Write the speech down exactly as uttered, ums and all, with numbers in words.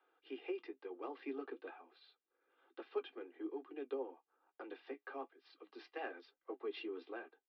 He hated the wealthy look of the house, the footman who opened the door, and the thick carpets of the stairs up which he was led.